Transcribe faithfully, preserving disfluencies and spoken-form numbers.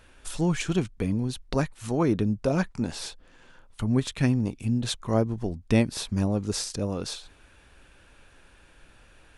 The floor should have been was black void and darkness, from which came the indescribable damp smell of the cellars.